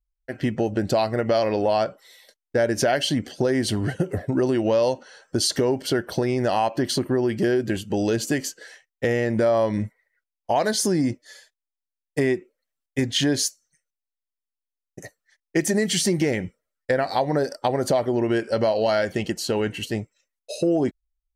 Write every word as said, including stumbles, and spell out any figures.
people have been talking about it a lot, that it's actually plays re really well. The scopes are clean. The optics look really good. There's ballistics. And um, honestly, it it just, it's an interesting game. And I want to I want to talk a little bit about why I think it's so interesting. Holy